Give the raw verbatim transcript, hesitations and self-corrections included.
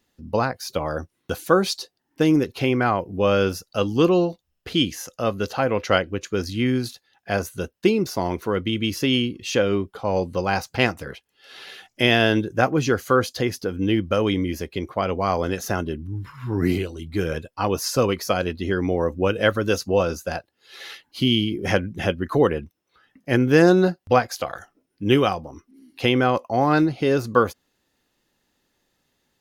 Black Star, the first thing that came out was a little piece of the title track, which was used as the theme song for a B B C show called The Last Panthers. And that was your first taste of new Bowie music in quite a while. And it sounded really good. I was so excited to hear more of whatever this was that he had, had recorded. And then Black Star, new album, came out on his birthday.